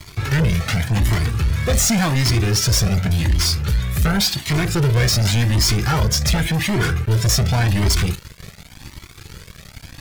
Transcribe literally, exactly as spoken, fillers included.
Ready, I confirm. Let's see how easy it is to set up and use. First, connect the device's U V C out to your computer with the supplied U S B.